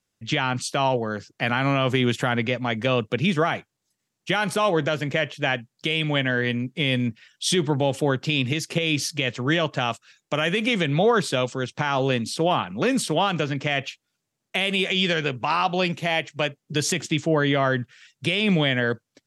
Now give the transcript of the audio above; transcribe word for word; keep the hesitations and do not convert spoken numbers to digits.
John Stallworth, and I don't know if he was trying to get my goat, but he's right. John Stallworth doesn't catch that game winner in, in Super Bowl fourteen. His case gets real tough, but I think even more so for his pal Lynn Swann. Lynn Swann doesn't catch any, either the bobbling catch, but the sixty-four yard game winner.